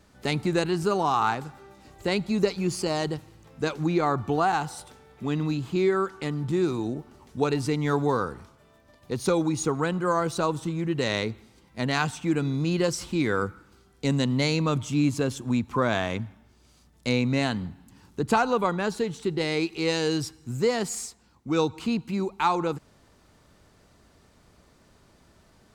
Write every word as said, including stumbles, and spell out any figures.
Thank you that it is alive. Thank you that you said that we are blessed when we hear and do what is in your word. And so we surrender ourselves to you today and ask you to meet us here. In the name of Jesus we pray. Amen. The title of our message today is, This Will Keep You Out of